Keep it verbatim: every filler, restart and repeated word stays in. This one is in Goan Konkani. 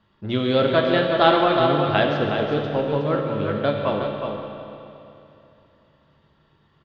न्यूयॉर्कांतल्यान तारवां घेवन भायर सरतकच हो पंगड इंग्लंडाक पावलो.